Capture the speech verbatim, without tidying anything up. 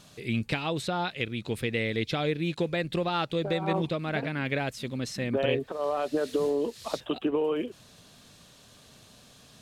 In causa Enrico Fedele. Ciao Enrico, ben trovato e Ciao. benvenuto a Maracanã, grazie come sempre. Ben trovati a, do- a tutti voi.